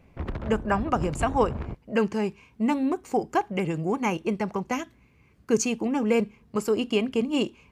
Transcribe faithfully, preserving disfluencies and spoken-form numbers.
được đóng bảo hiểm xã hội, đồng thời nâng mức phụ cấp để đội ngũ này yên tâm công tác. Cử tri cũng nêu lên một số ý kiến kiến nghị